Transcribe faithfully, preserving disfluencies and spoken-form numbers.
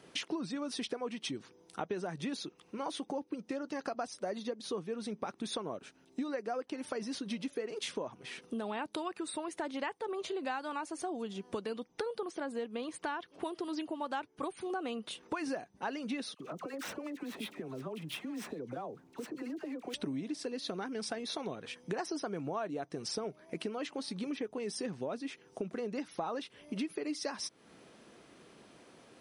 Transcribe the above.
exclusiva do sistema auditivo. Apesar disso, nosso corpo inteiro tem a capacidade de absorver os impactos sonoros. E o legal é que ele faz isso de diferentes formas. Não é à toa que o som está diretamente ligado à nossa saúde, podendo tanto nos trazer bem-estar quanto nos incomodar profundamente. Pois é, além disso, a conexão entre os sistemas auditivo e cerebral possibilita reconstruir e selecionar mensagens sonoras. Graças à memória e à atenção é que nós conseguimos reconhecer vozes, compreender falas e diferenciar